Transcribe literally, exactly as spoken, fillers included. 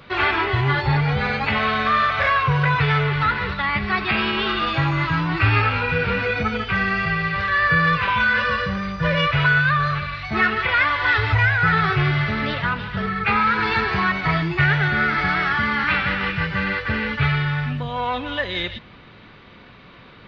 បងលេប